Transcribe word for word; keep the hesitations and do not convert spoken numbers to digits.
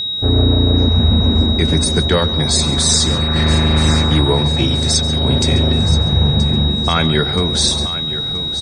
If it's the darkness you seek, you won't be disappointed. I'm your host.